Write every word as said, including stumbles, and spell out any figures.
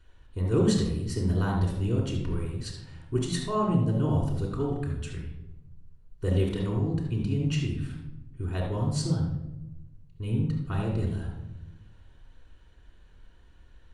In those days, in the land of the Ojibways, which is far in the north of the Cold Country, there lived an old Indian chief who had one son named Iadilla.